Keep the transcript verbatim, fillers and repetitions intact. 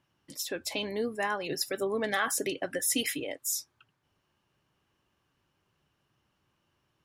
to obtain new values for the luminosity of the Cepheids.